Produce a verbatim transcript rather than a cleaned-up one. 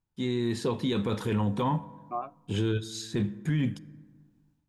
qui est sorti il n'y a pas très longtemps. Ouais. Je sais plus